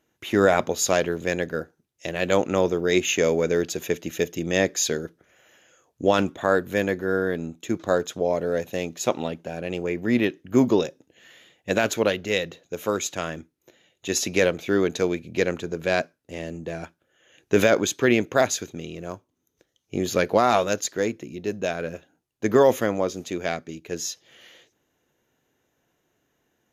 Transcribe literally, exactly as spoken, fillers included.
pure apple cider vinegar. And I don't know the ratio, whether it's a fifty fifty mix or one part vinegar and two parts water, I think. Something like that. Anyway, read it, Google it. And that's what I did the first time, just to get him through until we could get him to the vet. And uh, the vet was pretty impressed with me, you know. He was like, wow, that's great that you did that. Uh, the girlfriend wasn't too happy because